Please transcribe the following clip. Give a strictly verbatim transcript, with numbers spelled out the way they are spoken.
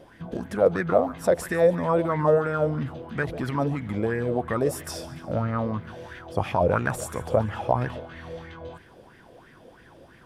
Det tror jeg blir bra. sekstien år gammel virker som en hyggelig vokalist. Så har jeg lest at han har